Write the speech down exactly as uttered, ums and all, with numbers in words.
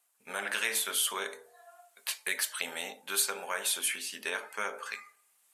Malgré ce souhait exprimé, deux samouraïs se suicidèrent peu après.